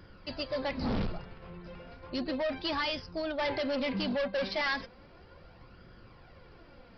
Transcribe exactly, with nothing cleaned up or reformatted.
किसी का गठन हुआ। यूपी बोर्ड की हाई स्कूल व इंटरमीडिएट की बोर्ड परीक्षाएं आज